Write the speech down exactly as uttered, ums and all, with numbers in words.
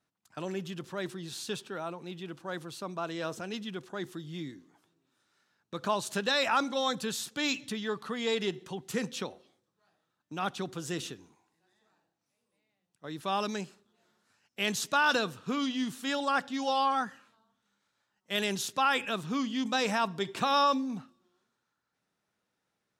I don't need you to pray for your sister. I don't need you to pray for somebody else. I need you to pray for you. Because today I'm going to speak to your created potential, not your position. Are you following me? In spite of who you feel like you are, and in spite of who you may have become,